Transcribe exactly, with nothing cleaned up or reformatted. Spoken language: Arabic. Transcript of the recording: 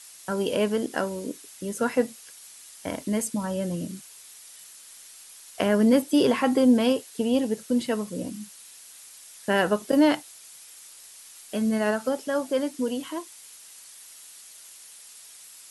أو يقابل أو يصاحب آآ ناس معيّنة يعني. آآ والناس دي إلى حدٍ ما كبير بتكون شبهه يعني. فباقتنع إن العلاقات لو كانت مُريحة